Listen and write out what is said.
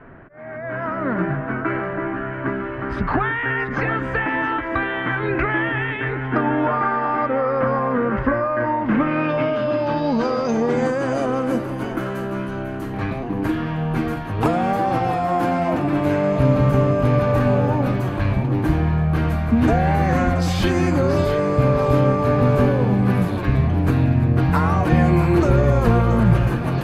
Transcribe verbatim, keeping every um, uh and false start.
So quench yourself and drink the water that flows below the head. Oh, there she goes out in the